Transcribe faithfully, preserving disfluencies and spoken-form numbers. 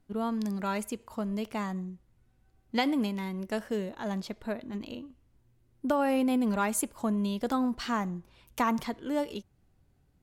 รวมหนึ่งร้อยสิบคนด้วยกันและหนึ่งในนั้นก็คืออลัน เชพเพิร์ดนั่นเองโดยในหนึ่งร้อยสิบคนนี้ก็ต้องผ่านการคัดเลือกอีก